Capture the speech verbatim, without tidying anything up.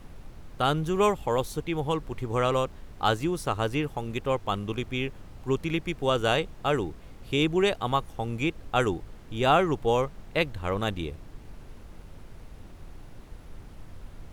তাঞ্জোৰৰ সৰস্বতী মহল পুথিভঁৰালত আজিও চাহাজীৰ সংগীতৰ পাণ্ডুলিপিৰ প্ৰতিলিপি পোৱা যায় আৰু সেইবোৰে আমাক সংগীত আৰু ইয়াৰ ৰূপৰ এক ধাৰণা দিয়ে।